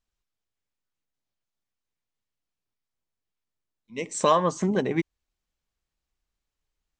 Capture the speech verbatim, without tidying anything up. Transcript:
İnek sağmasın da ne bileyim.